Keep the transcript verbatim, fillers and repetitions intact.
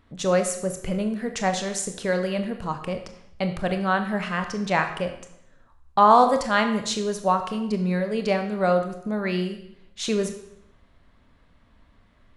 Joyce was pinning her treasures securely in her pocket and putting on her hat and jacket. All the time that she was walking demurely down the road with Marie, she was